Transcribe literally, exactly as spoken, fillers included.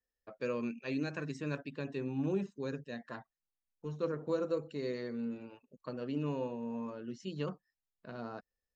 pero mm, hay una tradición al picante muy fuerte acá. Justo recuerdo que mm, cuando vino Luisillo,